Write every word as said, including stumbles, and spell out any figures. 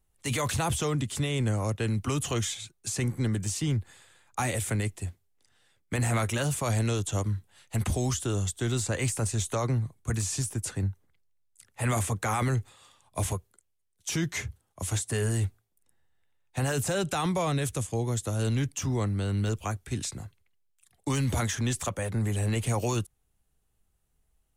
Det gjorde knap så ondt i knæene, og den blodtrykssænkende medicin, ej at fornægte. Men han var glad for at have nået toppen. Han prostede og støttede sig ekstra til stokken på det sidste trin. Han var for gammel og for tyk og for stædig. Han havde taget damperen efter frokost og havde nyt turen med en medbragt pilsner. Uden pensionistrabatten ville han ikke have råd